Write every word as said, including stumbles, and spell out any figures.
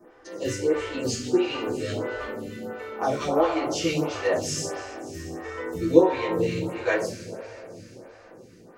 as if he was pleading with them, I, I want you to change this. You will be in vain if you guys